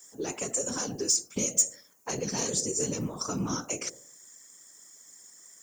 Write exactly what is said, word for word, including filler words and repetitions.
La cathédrale de Split agrège des éléments romains et